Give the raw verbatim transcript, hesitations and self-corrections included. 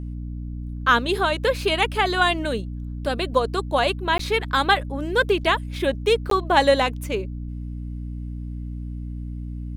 আমি হয়তো সেরা খেলোয়াড় নই, তবে গত কয়েক মাসের আমার উন্নতিটা সত্যিই খুব ভালো লাগছে।